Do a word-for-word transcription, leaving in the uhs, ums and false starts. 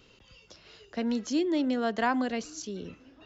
комедийные мелодрамы россии